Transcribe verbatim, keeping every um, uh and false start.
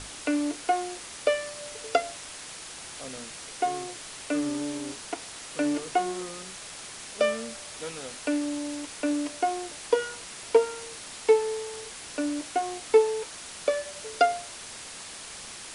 Oh no. No, no.